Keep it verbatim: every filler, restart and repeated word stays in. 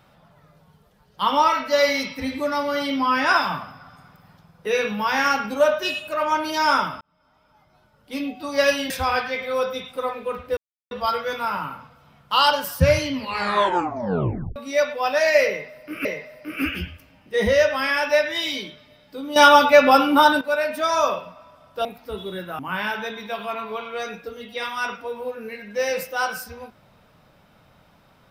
আমার যে ত্রিগুণময়ী মায়া, এ মায়া দুরতিক্রমণীয়, কিন্তু এই সহজে কেউ অতিক্রম করতে পারবে না। আর সেই মায়া গিয়ে বলে যে হে মায়া দেবী, তুমি আমাকে বন্ধন করেছো, মুক্ত করে দাও। মায়া দেবী তখন বলবেন, তুমি কি আমার প্রভুর নির্দেশ তার শ্রীমুখ